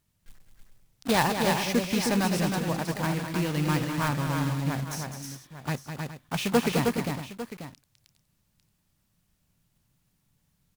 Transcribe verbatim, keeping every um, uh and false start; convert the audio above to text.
Yeah, yeah, there should be some evidence of whatever kind of deal they might have had along the threads. I, I, I should look again. I should look again.